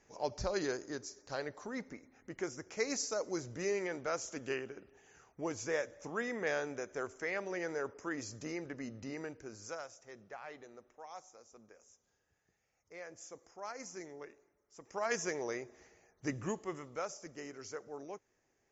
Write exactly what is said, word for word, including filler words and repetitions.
I'll tell you, it's kind of creepy, because the case that was being investigated was that three men that their family and their priest deemed to be demon-possessed had died in the process of this. And surprisingly, surprisingly, the group of investigators that were looking